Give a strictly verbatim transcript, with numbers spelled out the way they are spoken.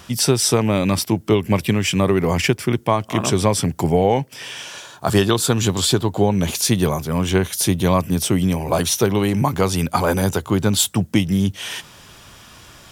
Více jsem nastoupil k Martinovi Šinarovi do Hachette Filipáky, ano. Převzal jsem Quo a věděl jsem, že prostě to Quo nechci dělat, jo? Že chci dělat něco jiného, lifestyleový magazín, ale ne takový ten stupidní